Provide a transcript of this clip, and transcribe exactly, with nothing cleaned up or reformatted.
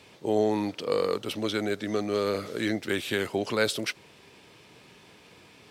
Und äh, das muss ja nicht immer nur irgendwelche Hochleistungssportler